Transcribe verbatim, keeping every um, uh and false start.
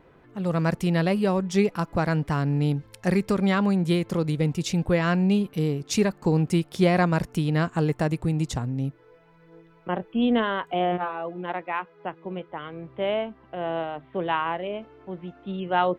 Allora Martina, lei oggi ha quaranta anni. Ritorniamo indietro di venticinque anni e ci racconti chi era Martina all'età di quindici anni. Martina era una ragazza come tante, eh, solare, positiva,